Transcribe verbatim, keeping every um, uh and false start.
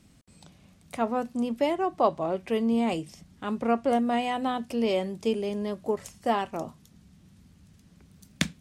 Cafodd nifer o bobl driniaeth am broblemau anadlu yn dilyn y gwrthdaro.